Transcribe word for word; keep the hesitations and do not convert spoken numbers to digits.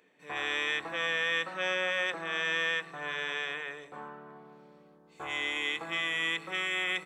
Hey, hey, hey, hey, hey. He, he, he.